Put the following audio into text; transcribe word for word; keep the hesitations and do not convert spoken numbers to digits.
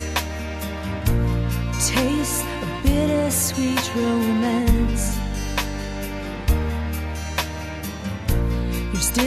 Taste a bittersweet romance.